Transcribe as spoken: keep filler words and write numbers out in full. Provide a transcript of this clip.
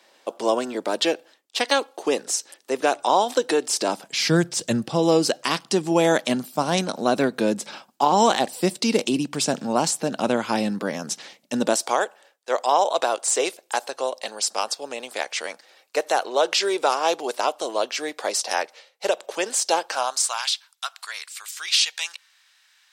Blowing your budget? Check out Quince. They've got all the good stuff, shirts and polos, activewear, and fine leather goods, all at fifty to eighty percent less than other high-end brands. And the best part? They're all about safe, ethical, and responsible manufacturing. Get that luxury vibe without the luxury price tag. Hit up quince.com slash upgrade for free shipping.